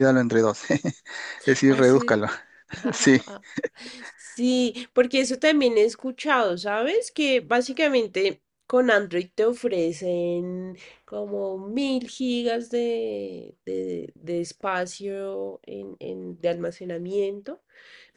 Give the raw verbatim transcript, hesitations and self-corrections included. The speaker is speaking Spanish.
divídalo entre dos. Es decir, redúzcalo. Así. Sí, Sí, porque eso también he escuchado, ¿sabes? Que básicamente con Android te ofrecen como mil gigas de, de- de espacio en, en- de almacenamiento,